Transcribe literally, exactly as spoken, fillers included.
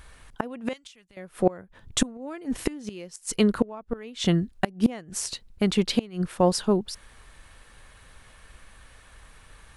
I would venture, therefore, to warn enthusiasts in cooperation against entertaining false hopes.